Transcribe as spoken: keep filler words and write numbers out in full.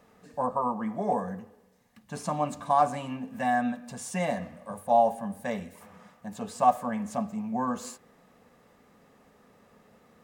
or her reward to someone's causing them to sin or fall from faith, and so suffering something worse.